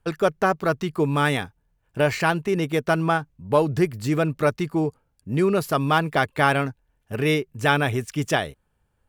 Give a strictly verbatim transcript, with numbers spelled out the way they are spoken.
कलकत्ताप्रतिको माया र शान्तिनिकेतनमा बौद्धिक जीवनप्रतिको न्यून सम्मानका कारण रे जान हिच्किचाए।